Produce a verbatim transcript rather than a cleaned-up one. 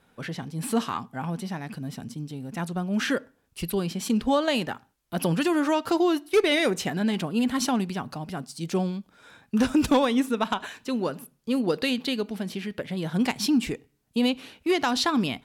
我是想进私行，然后接下来可能想进这个家族办公室去做一些信托类的啊，总之就是说客户越变越有钱的那种，因为它效率比较高，比较集中，你懂懂我意思吧？就我因为我对这个部分其实本身也很感兴趣，因为越到上面